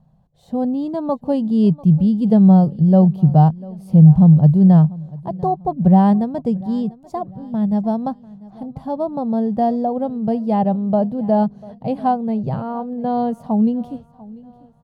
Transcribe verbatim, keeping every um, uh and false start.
ꯁꯣꯅꯤꯅ ꯃꯈꯣꯏꯒꯤ ꯇꯤ.ꯚꯤ.ꯒꯤꯗꯃꯛ ꯂꯧꯈꯤꯕ ꯁꯦꯟꯐꯝ ꯑꯗꯨꯅ ꯑꯇꯣꯞꯄ ꯕ꯭ꯔꯥꯟꯗ ꯑꯃꯗꯒꯤ ꯆꯞ ꯃꯥꯟꯅꯕ ꯑꯃ ꯍꯟꯊꯕ ꯃꯃꯜꯗ ꯂꯧꯔꯝꯕ ꯌꯥꯔꯝꯕ ꯑꯗꯨꯗ ꯑꯩꯍꯥꯛꯅ ꯌꯥꯝꯅ ꯁꯥꯎꯅꯤꯡꯈꯤ ꯫